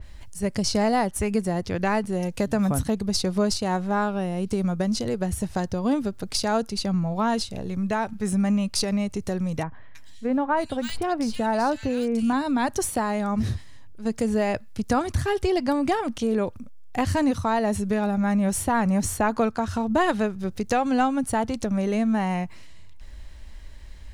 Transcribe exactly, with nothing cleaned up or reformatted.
זה קשה להציג את זה, את יודעת, זה קטע מצחיק. בשבוע שעבר הייתי עם הבן שלי באספת הורים, ופגשה אותי שם מורה שלימדה בזמני כשאני הייתי תלמידה. והיא נורא התרגשה, והיא שאלה אותי, מה, מה את עושה היום? וכזה, פתאום התחלתי לגמגם, כאילו, איך אני יכולה להסביר לה מה אני עושה? אני עושה כל כך הרבה, ו- ופתאום לא מצאתי את המילים...